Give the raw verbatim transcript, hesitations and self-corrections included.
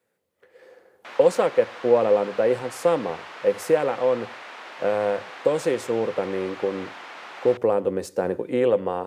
Osakepuolella on tätä ihan sama. Eikö siellä on ö, tosi suurta niin kuin kuplaantumista ja niin kuin ilmaa,